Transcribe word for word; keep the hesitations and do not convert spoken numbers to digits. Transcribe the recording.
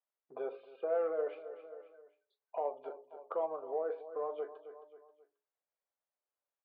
The servers of the Common Voice project